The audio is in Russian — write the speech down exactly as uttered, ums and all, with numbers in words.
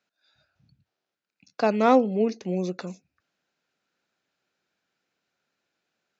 канал мульт музыка